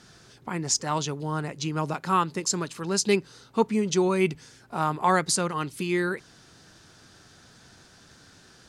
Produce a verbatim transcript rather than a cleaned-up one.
my nostalgia one at gmail dot com. Thanks so much for listening. Hope you enjoyed um, our episode on fear.